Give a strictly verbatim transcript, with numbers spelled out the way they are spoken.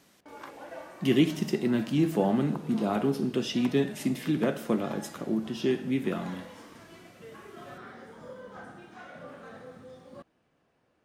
Gerichtete Energieformen wie Ladungsunterschiede sind viel wertvoller als chaotische wie Wärme.